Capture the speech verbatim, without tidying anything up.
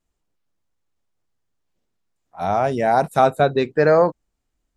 हाँ यार, साथ साथ देखते रहो।